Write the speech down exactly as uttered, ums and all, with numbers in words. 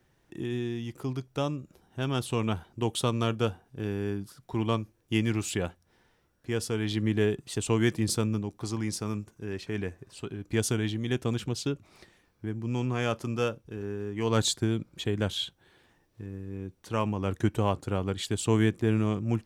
e, yıkıldıktan hemen sonra doksanlarda e, kurulan Yeni Rusya piyasa rejimiyle, işte Sovyet insanının, o Kızıl insanın e, şeyle so, e, piyasa rejimiyle tanışması ve bunun hayatında e, yol açtığı şeyler, e, travmalar, kötü hatıralar, işte Sovyetlerin o multi